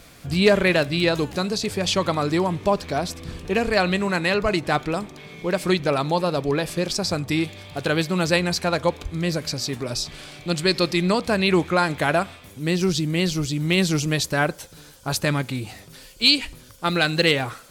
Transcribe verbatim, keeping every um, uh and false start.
Dia rere dia, dubtant de si fer això amb el Déu en podcast era realment un anhel veritable o era fruit de la moda de voler fer-se sentir a través d'unes eines cada cop més accessibles. Doncs bé, tot i no tenir-ho clar encara, mesos i mesos i mesos més tard, estem aquí. I amb l'Andrea.